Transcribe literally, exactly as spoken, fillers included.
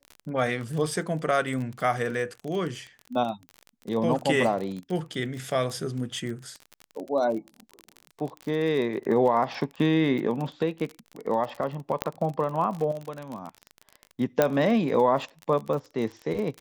Uai, você compraria um carro elétrico hoje? Não, eu não Por quê? comprarei. Por quê? Me fala os seus motivos. Uai, porque eu acho que, eu não sei que, eu acho que a gente pode estar comprando uma bomba, né, Márcio? E também eu acho que para abastecer